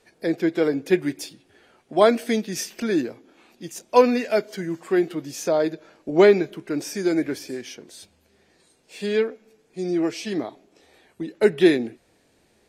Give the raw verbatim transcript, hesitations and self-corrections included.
and territorial integrity. One thing is clear. It's only up to Ukraine to decide when to consider negotiations. Here in Hiroshima, we again